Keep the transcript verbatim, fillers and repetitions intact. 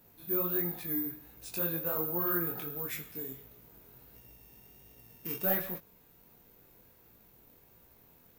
building to study thy word and to worship thee. We're thankful